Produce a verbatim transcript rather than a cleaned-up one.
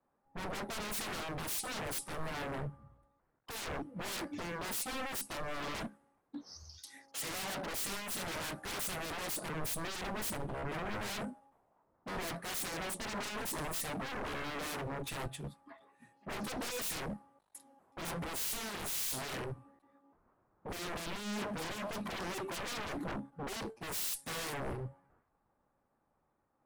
Me pertenece a la invasión española. La invasión española será la presencia de la Casa de los Habsburgos en primer lugar y la Casa de los Borbones en segundo lugar, muchachos. Lo que pasa, la presencia del dominio político y económico de España